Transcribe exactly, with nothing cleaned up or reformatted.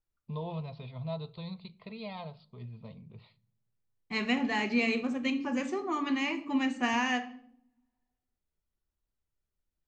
novo nessa jornada, eu tenho que criar as coisas ainda. É verdade. E aí você tem que fazer seu nome, né? Começar.